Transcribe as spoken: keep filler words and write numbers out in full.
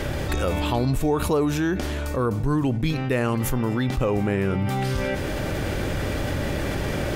of home foreclosure or a brutal beatdown from a repo man.